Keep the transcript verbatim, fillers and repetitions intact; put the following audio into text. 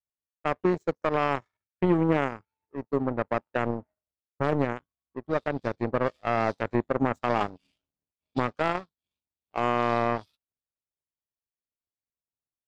tapi setelah view-nya itu mendapatkan banyak, itu akan jadi per, uh, jadi permasalahan. Maka uh,